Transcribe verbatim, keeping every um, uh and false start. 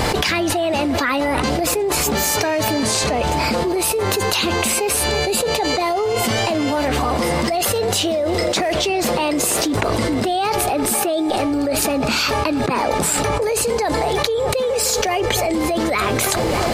Kaizen and Violet. Listen to Stars and Stripes. Listen to Texas. Listen to bells and waterfalls. Listen to churches and steeples. Dance and sing and listen and bells. Listen to Making Things, Stripes and Zigzags.